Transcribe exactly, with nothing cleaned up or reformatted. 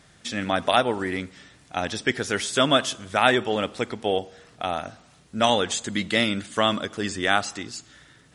in my Bible reading, uh, just because there's so much valuable and applicable uh, knowledge to be gained from Ecclesiastes.